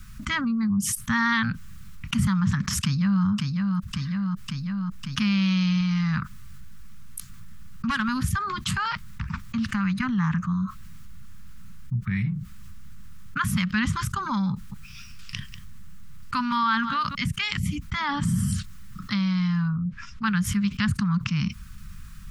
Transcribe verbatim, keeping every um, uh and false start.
A mí me gustan que sean más altos que yo, que yo, que yo, que yo, que, que... Bueno, me gusta mucho el cabello largo. Ok. No sé, pero es más como... Como algo... Es que si te has... Eh, bueno, si ubicas como que...